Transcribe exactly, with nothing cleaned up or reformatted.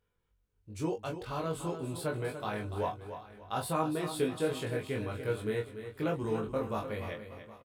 جو اٹھارہ سو انسٹھ میں قائم ہوا، آسام میں سلچر شہر کے مرکز میں کلب روڈ پر واقع ہے۔